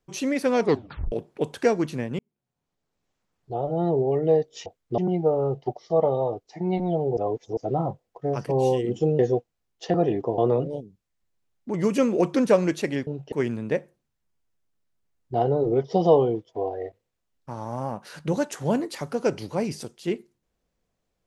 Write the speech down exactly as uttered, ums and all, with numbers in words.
취미생활을 어, 어떻게 하고 지내니? 나는 원래 취- 취미가 독서라 책 읽는 거라고 했잖아. 아, 그래서 그치. 요즘 계속 책을 읽어. 너는? 어. 뭐 요즘 어떤 장르 책 음, 읽고 있는데? 나는 웹소설 좋아해. 아, 너가 좋아하는 작가가 누가 있었지?